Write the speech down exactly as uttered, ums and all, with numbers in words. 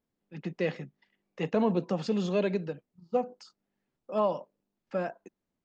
بتتاخد، تهتم بالتفاصيل الصغيره جدا بالظبط. اه.